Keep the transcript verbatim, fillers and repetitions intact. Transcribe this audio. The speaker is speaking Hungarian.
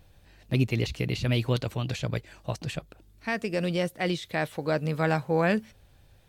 megítélés kérdése, melyik volt a fontosabb vagy hasznosabb. Hát igen, ugye ezt el is kell fogadni valahol.